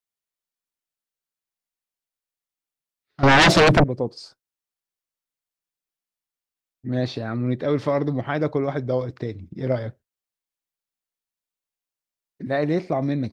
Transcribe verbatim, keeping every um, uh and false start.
انا عايز سلطه البطاطس. ماشي يا عم، نتقابل في ارض محايده، كل واحد دوق التاني، ايه رايك؟ لا، اللي يطلع منك.